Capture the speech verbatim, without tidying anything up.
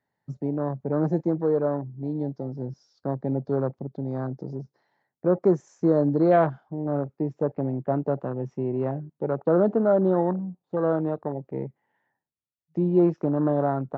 Sí, no, pero en ese tiempo yo era un niño, entonces como que no tuve la oportunidad. Entonces creo que si vendría un artista que me encanta, tal vez sí iría, pero actualmente no ha venido uno, solo ha venido como que D Js que no me agradan